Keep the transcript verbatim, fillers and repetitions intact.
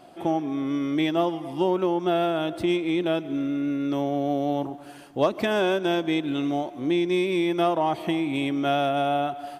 من الظلمات إلى النور وكان بالمؤمنين رحيما